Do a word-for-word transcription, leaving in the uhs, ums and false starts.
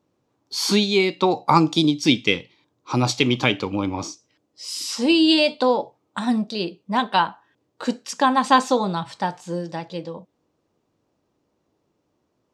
水泳と暗記について話してみたいと思います。水泳と暗記、なんかくっつかなさそうな二つだけど。